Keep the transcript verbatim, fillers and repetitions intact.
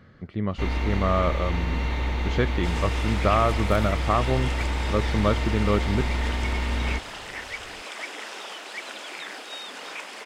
dem Klimaschutzthema ähm, beschäftigen. Was sind da so deine Erfahrungen, was zum Beispiel den Leuten mit